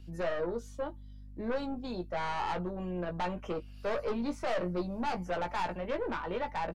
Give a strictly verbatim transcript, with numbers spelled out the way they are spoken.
Zeus lo invita ad un banchetto e gli serve in mezzo alla carne di animali la carne